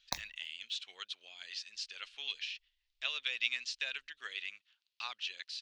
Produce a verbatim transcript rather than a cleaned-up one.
and aims towards wise instead of foolish, elevating instead of degrading objects